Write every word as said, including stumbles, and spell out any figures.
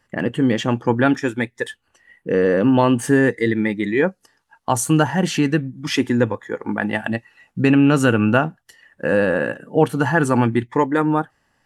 Yani tüm yaşam problem çözmektir. E, mantığı elime geliyor. Aslında her şeye de bu şekilde bakıyorum ben yani. Benim nazarımda e, ortada her zaman bir problem var.